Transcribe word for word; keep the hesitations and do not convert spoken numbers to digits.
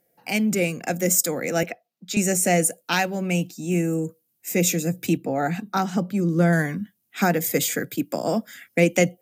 ending of this story. Like Jesus says, I will make you fishers of people, or I'll help you learn how to fish for people, right? That